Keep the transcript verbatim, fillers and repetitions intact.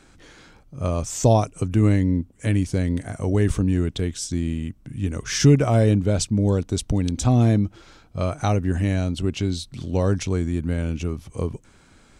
uh, thought of doing anything away from you. It takes the, you know, should I invest more at this point in time uh, out of your hands, which is largely the advantage of, of